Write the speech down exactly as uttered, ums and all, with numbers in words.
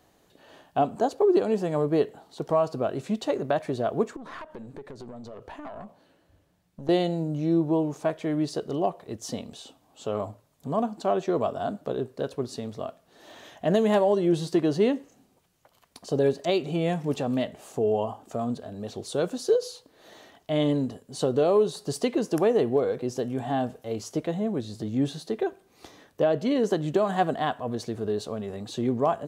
Um, that's probably the only thing I'm a bit surprised about. If you take the batteries out, which will happen because it runs out of power, then you will factory reset the lock, it seems. So I'm not entirely sure about that, but it, that's what it seems like. And then we have all the user stickers here. So there's eight here, which are meant for phones and metal surfaces. And so those, the stickers, the way they work is that you have a sticker here, which is the user sticker. The idea is that you don't have an app, obviously, for this or anything. So you write